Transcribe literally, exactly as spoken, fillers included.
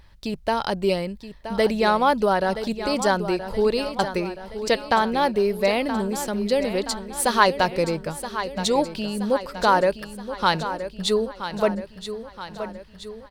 ਕੀਤਾ ਅਧਿਐਨ ਦਰਿਆਵਾਂ ਦੁਆਰਾ ਕੀਤੇ ਜਾਂਦੇ ਖੋਰੇ ਅਤੇ ਚੱਟਾਨਾਂ ਦੇ ਵਹਿਣ ਨੂੰ ਸਮਝਣ ਵਿੱਚ ਸਹਾਇਤਾ ਕਰੇਗਾ, ਜੋ ਕਿ ਮੁੱਖ ਕਾਰਕ ਹਨ ਜੋ ਵੱਡੇ